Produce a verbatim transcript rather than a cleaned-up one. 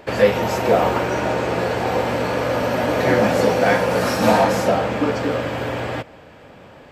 I just go. Tear myself back with small stuff. Let's go.